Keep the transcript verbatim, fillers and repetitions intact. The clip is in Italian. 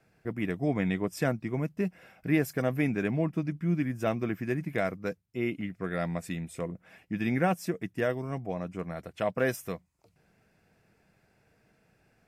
capire come negozianti come te riescano a vendere molto di più utilizzando le Fidelity Card e il programma Simsol. Io ti ringrazio e ti auguro una buona giornata. Ciao, a presto!